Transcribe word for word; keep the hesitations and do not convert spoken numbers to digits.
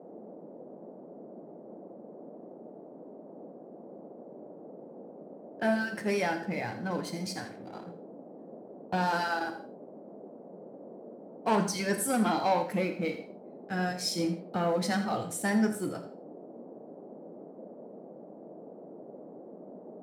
呃，可以啊，可以啊。那我先想一个啊。呃，哦，几个字吗？哦，可以可以。呃，行，呃，我想好了，三个字的。